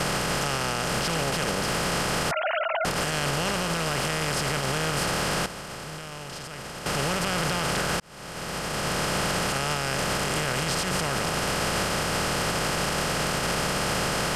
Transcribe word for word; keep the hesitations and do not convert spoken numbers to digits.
uh, Joel killed. And one of them, they're like, hey, is he gonna live? No. She's like, but what if I have a doctor? Uh, yeah, he's too far gone.